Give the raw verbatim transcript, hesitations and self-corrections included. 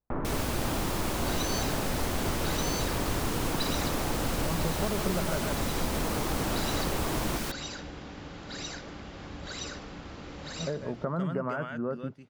كل حاجة. وكمان الجامعات دلوقتي